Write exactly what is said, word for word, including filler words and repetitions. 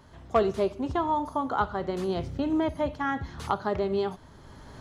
پلی‌تکنیک هنگ کنگ، آکادمی فیلم پکن، آکادمی